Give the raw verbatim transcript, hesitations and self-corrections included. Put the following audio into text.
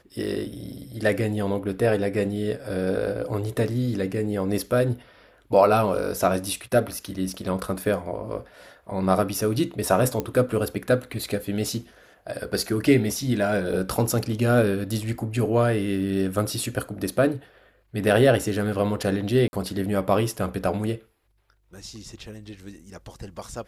Et il a gagné en Angleterre, il a gagné euh, en Italie, il a gagné en Espagne. Bon là, euh, ça reste discutable ce qu'il est, ce qu'il est en train de faire en, en Arabie Saoudite, mais ça reste en tout cas plus respectable que ce qu'a fait Messi. Euh, parce que ok, Messi il a euh, trente-cinq Ligas, euh, dix-huit Coupes du Roi et vingt-six Super Coupes d'Espagne, mais derrière il s'est jamais vraiment challengé et quand il est venu à Paris c'était un pétard mouillé. Bah si, il s'est challengé, je veux dire, il a porté le Barça